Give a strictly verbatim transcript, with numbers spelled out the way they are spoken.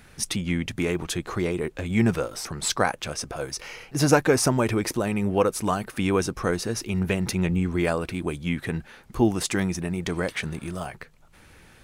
to you to be able to create a, a universe from scratch, I suppose. Does that go some way to explaining what it's like for you as a process, inventing a new reality where you can pull the strings in any direction that you like?